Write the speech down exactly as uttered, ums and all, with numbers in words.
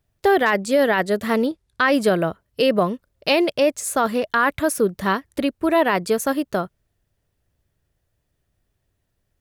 ତ ରାଜ୍ୟ ରାଜଧାନୀ ଆଇଜଲ ଏବଂ ଏନ୍ ଏଚ୍ ଶହେ ଆଠ ସୁଦ୍ଧା ତ୍ରିପୁରା ରାଜ୍ୟ ସହିତ